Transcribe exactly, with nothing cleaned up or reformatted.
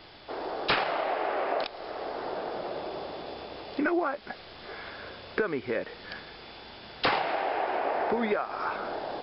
You know what? Dummy head. Booyah!